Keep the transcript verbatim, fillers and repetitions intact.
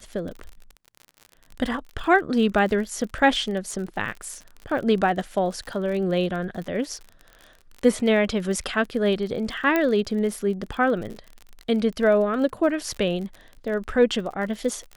Philip. But partly by the suppression of some facts, partly by the false colouring laid on others, this narrative was calculated entirely to mislead the Parliament, and to throw on the court of Spain the reproach of artifice